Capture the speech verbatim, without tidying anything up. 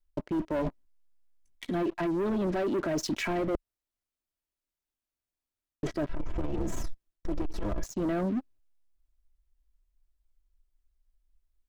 people. And I, I really invite you guys to try this stuff I say is ridiculous, you know?